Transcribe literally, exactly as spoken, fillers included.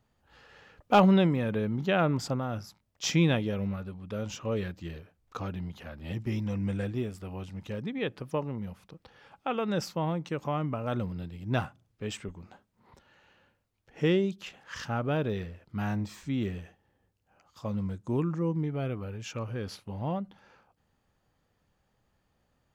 بهونه میاره، میگه مثلا از چین اگر اومده بودن شاید یه کاری میکردی، یعنی بین المللی ازدواج میکردی یه اتفاقی میافتاد. الان اصفهان که خواهم بغلمونه دیگه. نه بهش بگو نه. پیک خبر منفی خانم گل رو میبره برای شاه اصفهان.